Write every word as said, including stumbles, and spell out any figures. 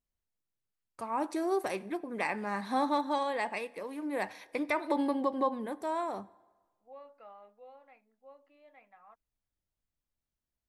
Có chứ, vậy lúc đạn mà hơ hơ hơ là phải kiểu giống như là đánh trống bum bum bum bum nữa cơ. Quơ cờ quơ này quơ kia này nọ.